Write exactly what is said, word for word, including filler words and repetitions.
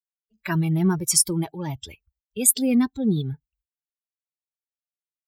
Kamenem, aby cestou neulétli. Jestli je naplním.